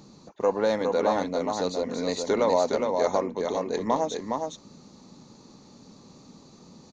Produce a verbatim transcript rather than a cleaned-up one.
probleemide lahendamise asemel neist üle vaadanud ja halbu tundeid maha